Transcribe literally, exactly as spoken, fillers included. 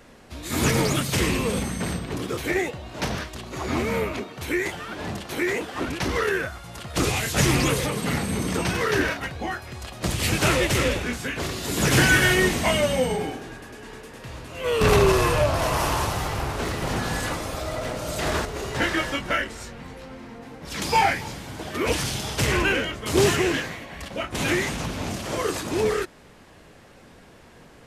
Pick up the pace! Fight! There's the